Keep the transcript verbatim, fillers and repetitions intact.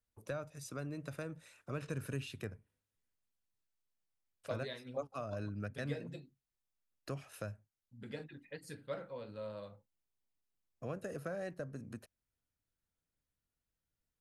وبتاع، تحس بقى ان انت فاهم، عملت ريفرش كده. طب فلا يعني هو الصراحه المكان بجد تحفه. بجد بتحس بفرق ولا؟ هو انت فاهم، انت بت-